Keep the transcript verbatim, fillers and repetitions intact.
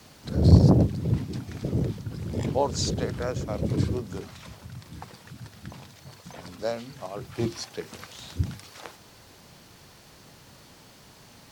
Fourth status are the Shuddha, and then all fifth status.